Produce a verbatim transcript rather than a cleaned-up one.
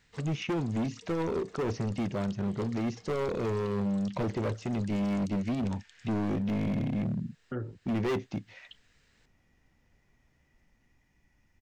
Dici, ho visto, che ho sentito, anzi non che ho visto, ehm, coltivazioni di, di vino, di, di Mm. ulivetti.